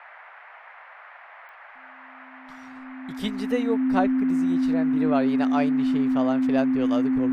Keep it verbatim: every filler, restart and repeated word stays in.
İkincide yok kalp krizi geçiren biri var. Yine aynı şey falan filan diyorlardı.